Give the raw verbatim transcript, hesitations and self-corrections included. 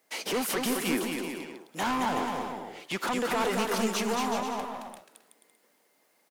He'll forgive you. No. You come to God and He cleans you up.